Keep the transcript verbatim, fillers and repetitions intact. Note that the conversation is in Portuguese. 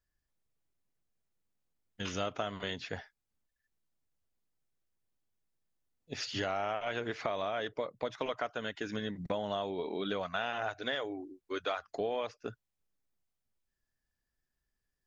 Exatamente. Já, já ouvi falar. E po- pode colocar também aqueles meninos bons lá, o, o Leonardo, né? O, o Eduardo Costa.